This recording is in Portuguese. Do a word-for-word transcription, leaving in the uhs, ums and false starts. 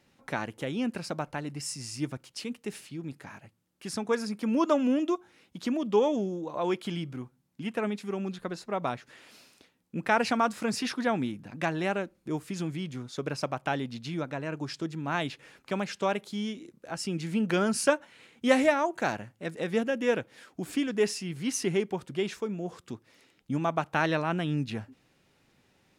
Cara, que aí entra essa batalha decisiva que tinha que ter filme, cara. Que são coisas assim, que mudam o mundo e que mudou o, o equilíbrio. Literalmente virou o mundo de cabeça para baixo. Um cara chamado Francisco de Almeida. A galera, eu fiz um vídeo sobre essa batalha de Dio, a galera gostou demais, porque é uma história que, assim, de vingança, e é real, cara, é, é verdadeira. O filho desse vice-rei português foi morto em uma batalha lá na Índia.